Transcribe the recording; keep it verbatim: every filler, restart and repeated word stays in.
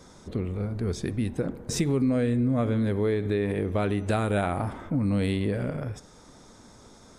Deosebită. Sigur, noi nu avem nevoie de validarea unui